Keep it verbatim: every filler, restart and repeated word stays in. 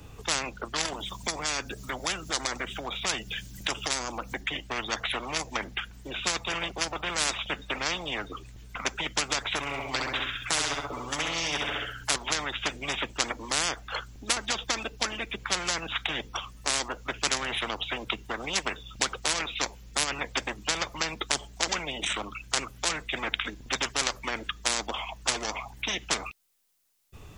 thank those who had the wisdom and the foresight to form the People's Action Movement. Certainly over the last fifty-nine years, the People's Action Movement has made a very significant mark, not just on the political landscape of the Federation of Saint Kitts and Nevis, but also on the development of our nation and ultimately the development of our people.